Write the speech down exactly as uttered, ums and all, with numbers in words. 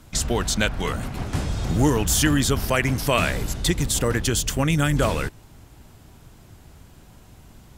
Sports Network. World Series of Fighting five. Tickets start at just twenty-nine dollars.